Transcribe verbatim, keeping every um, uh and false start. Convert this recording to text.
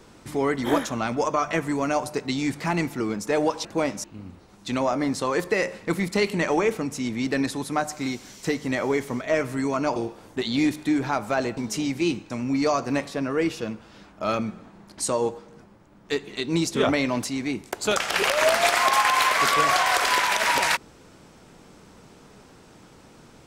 already watch online. What about everyone else that the youth can influence? They're watching points. Mm. Do you know what I mean? So if they if we've taken it away from T V, then it's automatically taking it away from everyone else. That youth do have valid in T V, and we are the next generation. Um, so it, it needs to yeah. remain on T V. So.